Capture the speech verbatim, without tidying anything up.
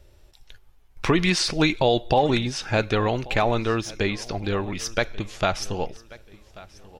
Previously all polis had their own calendars based on their respective festivals.